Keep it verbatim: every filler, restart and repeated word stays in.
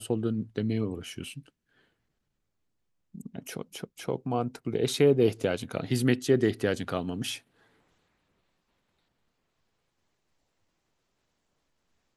sol dön demeye uğraşıyorsun. Çok çok çok mantıklı. Eşeğe de ihtiyacın kal, hizmetçiye de ihtiyacın kalmamış.